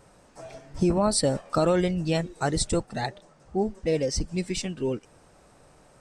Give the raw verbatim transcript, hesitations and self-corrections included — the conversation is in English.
He was a Carolingian aristocrat who played a significant role.